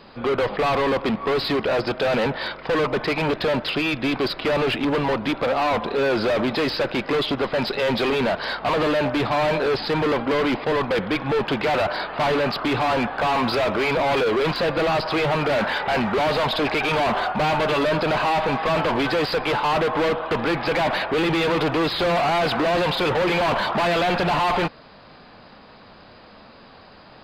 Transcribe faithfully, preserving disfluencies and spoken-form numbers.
Good of flower roll up in pursuit as the turn in, followed by taking the turn three deep is Kianush. Even more deeper out is uh, Vijay Saki, close to the fence Angelina. Another length behind is Symbol of Glory, followed by Big Move Together. Five lengths behind comes uh, Green Olive. Inside the last three hundred, and Blossom still kicking on by about a length and a half in front of Vijay Saki. Hard at work to bridge the gap. Will he be able to do so as Blossom still holding on by a length and a half in